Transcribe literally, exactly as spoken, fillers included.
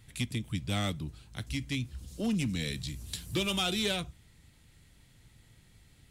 aqui tem cuidado, aqui tem Unimed. Dona Maria,